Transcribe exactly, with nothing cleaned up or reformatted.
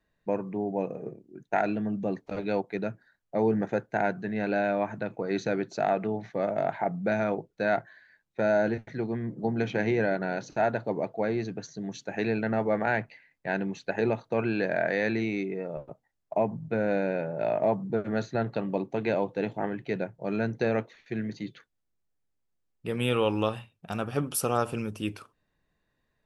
برضو ب- تعلم البلطجة وكده. أول ما فتح على الدنيا لقى واحدة كويسة بتساعده فحبها وبتاع. فقالت له جم- جملة شهيرة: أنا أساعدك أبقى كويس بس مستحيل إن أنا أبقى معاك. يعني مستحيل أختار لعيالي آه، أب آه، أب مثلا كان بلطجي أو تاريخه عامل كده. ولا أنت إيه رأيك في فيلم تيتو؟ جميل والله، انا بحب بصراحة فيلم تيتو.